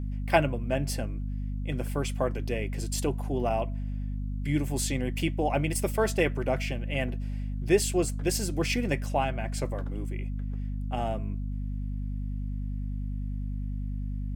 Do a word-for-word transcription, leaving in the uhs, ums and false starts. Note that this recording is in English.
kind of momentum in the first part of the day, because it's still cool out, beautiful scenery, people. I mean, it's the first day of production, and this was this is we're shooting the climax of our movie. Um,